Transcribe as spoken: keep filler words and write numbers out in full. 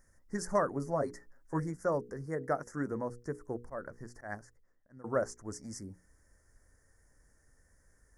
His heart was light, for he felt that he had got through the most difficult part of his task, and the rest was easy.